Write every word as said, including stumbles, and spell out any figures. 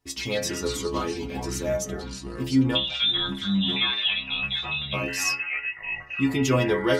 chances of surviving a disaster. If you know advice, you can join the